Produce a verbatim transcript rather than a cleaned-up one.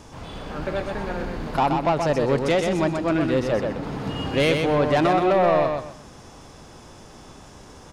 Compulsory చేసి మంచి పనులు చేశాడు. రేపు జనవరిలో